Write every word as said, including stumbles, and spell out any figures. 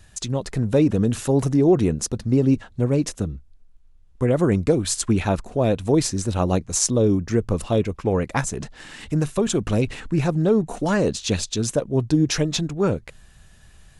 Do not convey them in full to the audience, but merely narrate them. Wherever in ghosts we have quiet voices that are like the slow drip of hydrochloric acid, in the photoplay we have no quiet gestures that will do trenchant work.